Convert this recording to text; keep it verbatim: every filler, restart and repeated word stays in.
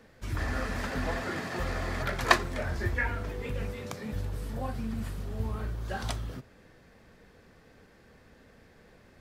forty-four dollars.